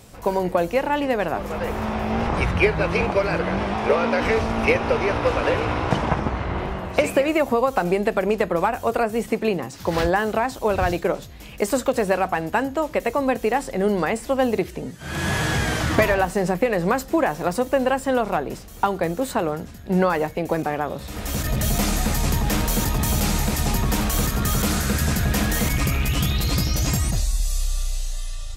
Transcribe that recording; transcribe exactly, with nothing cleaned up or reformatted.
Como en cualquier rally de verdad. Izquierda cinco larga, no atajes, ciento diez Portadell. Este videojuego también te permite probar otras disciplinas, como el Land Rush o el Rallycross. Estos coches derrapan tanto que te convertirás en un maestro del drifting. Pero las sensaciones más puras las obtendrás en los rallies, aunque en tu salón no haya cincuenta grados.